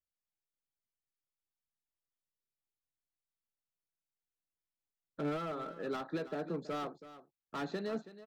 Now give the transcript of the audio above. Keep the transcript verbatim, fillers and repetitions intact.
اه العقليه بتاعتهم صعبه. عشان يا اسطى